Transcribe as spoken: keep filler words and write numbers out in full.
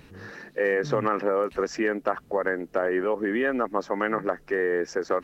Eh, son alrededor de trescientas cuarenta y dos viviendas más o menos las que se,